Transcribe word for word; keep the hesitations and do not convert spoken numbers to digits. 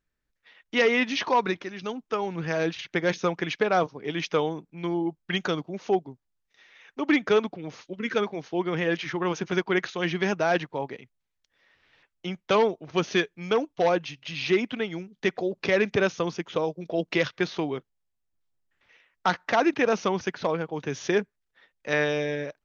E aí eles descobrem que eles não estão no reality de pegação que eles esperavam. Eles estão no Brincando com Fogo. No Brincando com o Brincando com Fogo é um reality show pra você fazer conexões de verdade com alguém. Então, você não pode, de jeito nenhum, ter qualquer interação sexual com qualquer pessoa. A cada interação sexual que acontecer, é,